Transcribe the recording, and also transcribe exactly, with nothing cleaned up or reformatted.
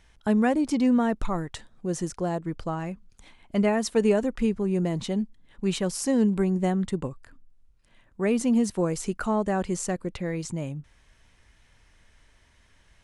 "I'm ready to do my part," was his glad reply. "And as for the other people you mention, we shall soon bring them to book." Raising his voice, he called out his secretary's name.